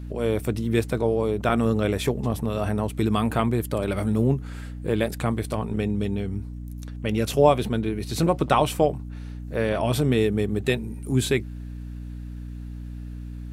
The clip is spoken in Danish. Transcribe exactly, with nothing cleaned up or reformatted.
øh, fordi Vestergaard, øh, der er noget en relation og sådan noget, og han har jo spillet mange kampe efter, eller i hvert fald nogen øh, landskampe efterhånden, men, men, øh, men jeg tror, at hvis, man, hvis det sådan var på dagsform, øh, også med, med, med den udsigt,